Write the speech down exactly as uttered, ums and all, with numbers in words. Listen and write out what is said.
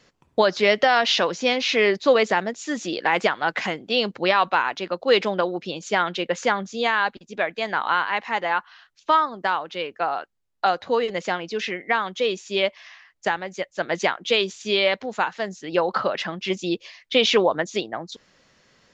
我觉得，首先是作为咱们自己来讲呢，肯定不要把这个贵重的物品，像这个相机啊、笔记本电脑啊、iPad 呀、放到这个呃托运的箱里，就是让这些咱们讲怎么讲，这些不法分子有可乘之机，这是我们自己能做。